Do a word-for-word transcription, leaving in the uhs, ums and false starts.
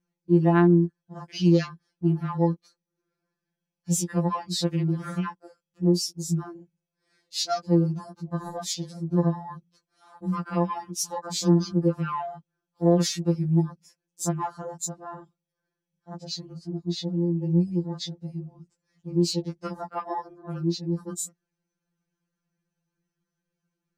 אילן, רקיע, מנהרות. הזיכרון שבמרחק פלוס זמן. שנות הילדות בחושך דורות, ובקרון צחוק השום גבר, ראש בהמות, צמח על הצוואר. עד השאלות אנחנו שואלים למי היא ראש הבהמות, למי שבתוך הקרון או למי שמחוץ.